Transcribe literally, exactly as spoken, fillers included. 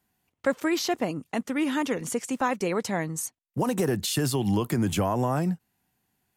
for free shipping and three sixty-five day returns. Want to get a chiseled look in the jawline?